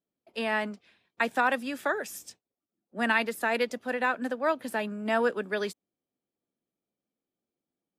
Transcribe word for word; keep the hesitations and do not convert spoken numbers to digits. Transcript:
And I thought of you first when I decided to put it out into the world, because I know it would really